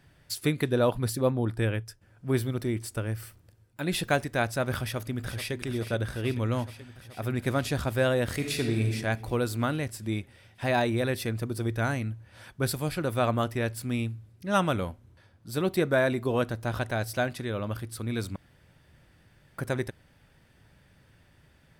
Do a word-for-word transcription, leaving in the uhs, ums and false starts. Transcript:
אוספים כדי לערוך מסיבה מאולתרת, והוא הזמין אותי להצטרף. אני שקלתי את ההצעה וחשבתי מתחשק לי להיות ליד אחרים או לא, אבל מכיוון שהחבר היחיד שלי, שהיה כל הזמן לצדי, היה הילד שנמצא בזווית העין, בסופו של דבר אמרתי לעצמי, למה לא? זה לא תהיה בעיה לגרור את התחת העצלן שלי לעולם החיצוני לזמן. הוא כתב לי